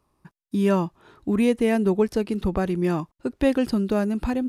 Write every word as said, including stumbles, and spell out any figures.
이어 우리에 대한 노골적인 도발이며 흑백을 전도하는 파렴